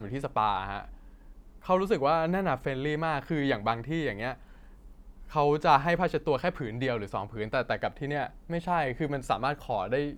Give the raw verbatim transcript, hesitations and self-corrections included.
อยู่ที่สปาฮะเขารู้สึกว่านั่นน่ะเฟรนลี่มากคืออย่างบางที่อย่างเงี้ยเขาจะให้ผ้าเช็ดตัวแค่ผืนเดียวหรือสองผืนแต่แต่กับที่เนี้ยไม่ใช่คือมันสามารถขอได้